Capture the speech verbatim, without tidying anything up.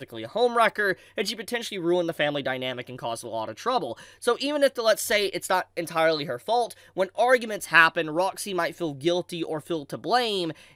a homewrecker, and she potentially ruined the family dynamic and caused a lot of trouble. So even if, the, let's say, it's not entirely her fault, when arguments happen, Roxy might feel guilty or feel to blame,